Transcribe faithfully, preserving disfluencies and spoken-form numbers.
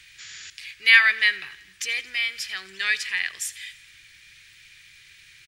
Now remember, dead men tell no tales.